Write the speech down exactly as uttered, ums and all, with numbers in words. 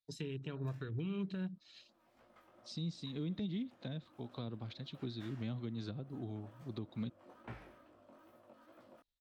Você tem alguma pergunta? Sim, sim, eu entendi, né? Ficou claro bastante coisa ali, bem organizado o, o documento.